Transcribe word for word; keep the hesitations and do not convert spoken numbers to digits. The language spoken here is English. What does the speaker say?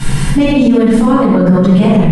Maybe you and father will go together.